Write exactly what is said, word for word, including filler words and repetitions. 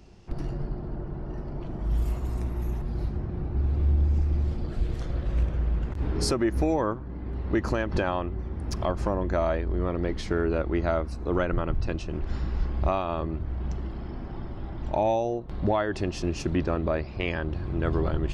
So before we clamp down our frontal guy, we want to make sure that we have the right amount of tension. Um, all wire tension should be done by hand, never by machine.